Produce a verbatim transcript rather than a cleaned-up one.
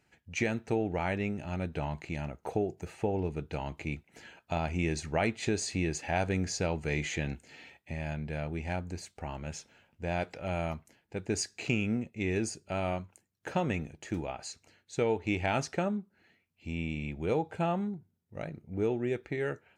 gentle, riding on a donkey, on a colt, the foal of a donkey. Uh, he is righteous. He is having salvation. And uh, we have this promise that uh, that this king is uh, coming to us. So he has come. He will come, right? Will reappear.